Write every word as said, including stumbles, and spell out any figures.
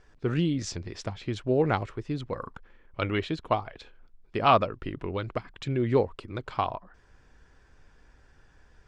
The reason is that he's worn out with his work and wishes quiet. The other people went back to New York in the car.